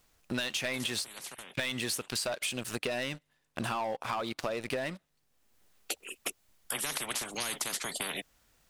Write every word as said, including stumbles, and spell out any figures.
and then it changes changes the perception of the game and how, how you play the game. Exactly, which is why Test Track